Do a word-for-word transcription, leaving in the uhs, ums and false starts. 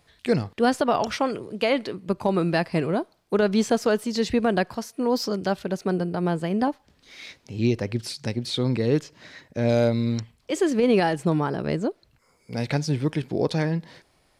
Genau. Du hast aber auch schon Geld bekommen im Berghain, oder? Oder wie ist das so als D J? Spielt man da kostenlos dafür, dass man dann da mal sein darf? Nee, da gibt's, da gibt's schon Geld. Ähm, ist es weniger als normalerweise? Na, ich kann es nicht wirklich beurteilen.